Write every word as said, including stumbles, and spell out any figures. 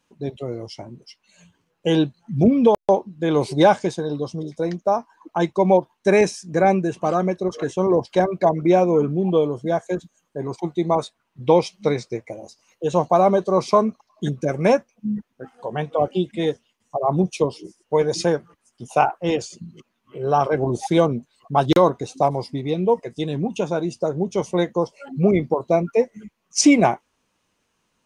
dentro de dos años. El mundo de los viajes en el dos mil treinta, hay como tres grandes parámetros que son los que han cambiado el mundo de los viajes en las últimas dos, tres décadas. Esos parámetros son Internet. Comento aquí que para muchos puede ser, quizá es la revolución mayor que estamos viviendo, que tiene muchas aristas, muchos flecos, muy importante. China